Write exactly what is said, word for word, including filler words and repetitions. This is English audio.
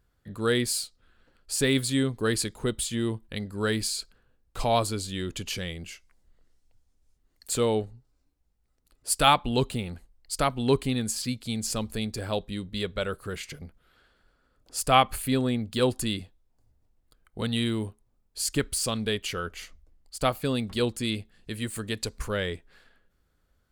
Grace saves you, grace equips you, and grace causes you to change. So stop looking. Stop looking and seeking something to help you be a better Christian. Stop feeling guilty when you skip Sunday church. Stop feeling guilty if you forget to pray.